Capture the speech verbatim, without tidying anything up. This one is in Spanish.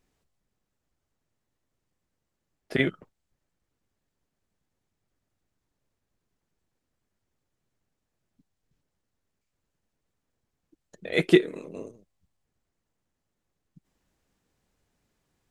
Sí, es que